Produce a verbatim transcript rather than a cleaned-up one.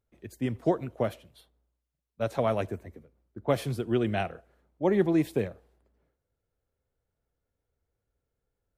It's the important questions. That's how I like to think of it. The questions that really matter. What are your beliefs there?